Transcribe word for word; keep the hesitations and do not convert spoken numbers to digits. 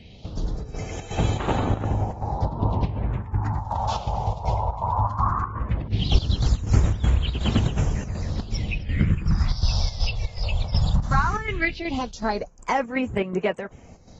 Fowler and Richard have tried everything to get their